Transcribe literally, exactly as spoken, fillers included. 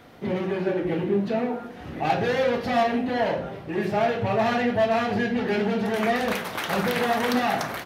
తెలుగుదేశాన్ని గెలిపించాం. అదే ఉత్సాహంతో ఈసారి పదహారుకి పదహారు సీట్లు గెలిపించుకున్నాం. అంతేకాకుండా